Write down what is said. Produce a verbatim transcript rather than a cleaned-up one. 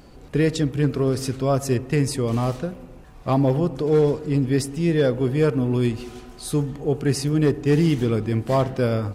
Trecem printr-o situație tensionată. Am avut o investire a guvernului sub o presiune teribilă din partea